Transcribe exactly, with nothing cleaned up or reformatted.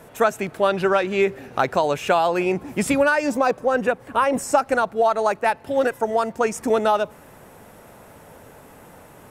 Trusty plunger right here, I call her Charlene. You see, when I use my plunger, I'm sucking up water like that, pulling it from one place to another.